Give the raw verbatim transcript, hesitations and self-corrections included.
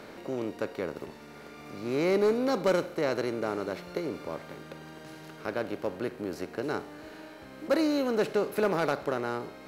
ಅಂತ ಕೇಳಿದ್ರು. ಏನನ್ನ ಬರುತ್ತೆ ಅದರಿಂದ ಅನ್ನೋದಷ್ಟೇ ಇಂಪಾರ್ಟೆಂಟ್. ಹಾಗಾಗಿ ಪಬ್ಲಿಕ್ ಮ್ಯೂಸಿಕ್ಕನ್ನು ಬರೀ ಒಂದಷ್ಟು ಫಿಲಮ್ ಹಾಡು ಹಾಕ್ಬಿಡೋಣ,